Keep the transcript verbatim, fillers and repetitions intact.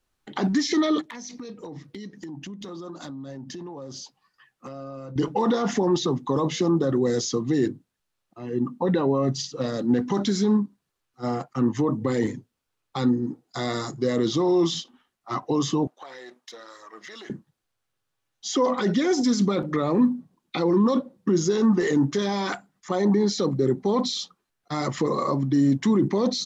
additional aspect of it in two thousand nineteen was uh, the other forms of corruption that were surveyed. Uh, in other words, uh, nepotism uh, and vote buying. And uh, their results are also quite uh, revealing. So against this background, I will not present the entire findings of the reports, uh, for, of the two reports,